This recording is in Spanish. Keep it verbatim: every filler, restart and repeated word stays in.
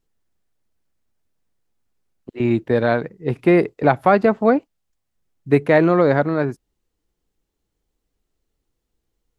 Literal. Es que la falla fue de que a él no lo dejaron